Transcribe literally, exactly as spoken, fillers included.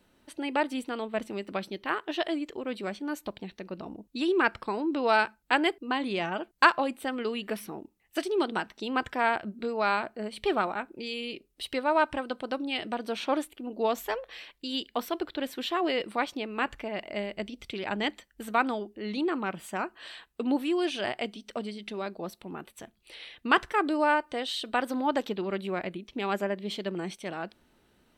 Najbardziej znaną wersją jest właśnie ta, że Edith urodziła się na stopniach tego domu. Jej matką była Annette Maliar, a ojcem Louis Gasson. Zacznijmy od matki. Matka była, e, śpiewała i śpiewała prawdopodobnie bardzo szorstkim głosem i osoby, które słyszały właśnie matkę Edith, czyli Annette, zwaną Lina Marsa, mówiły, że Edith odziedziczyła głos po matce. Matka była też bardzo młoda, kiedy urodziła Edith, miała zaledwie siedemnaście lat.